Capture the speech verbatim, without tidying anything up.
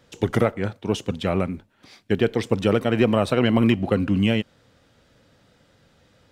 bergerak ya, terus berjalan. Jadi dia terus berjalan karena dia merasakan memang ini bukan dunia